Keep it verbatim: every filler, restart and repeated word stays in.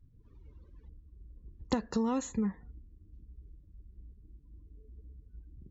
Так классно!